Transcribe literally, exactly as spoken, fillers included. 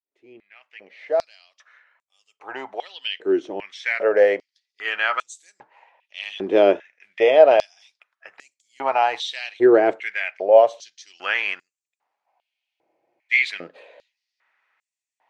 eighteen nothing shutout of the Purdue Boilermakers on Saturday in Evanston. And uh, Dan, I, I think you and I sat here after that loss to Tulane season